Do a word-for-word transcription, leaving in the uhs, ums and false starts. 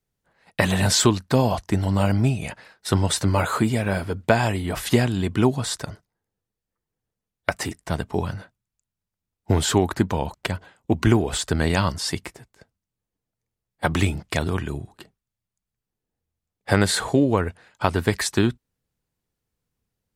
Eller en soldat i någon armé som måste marschera över berg och fjäll i blåsten. Jag tittade på henne. Hon såg tillbaka och blåste mig i ansiktet. Jag blinkade och log. Hennes hår hade växt ut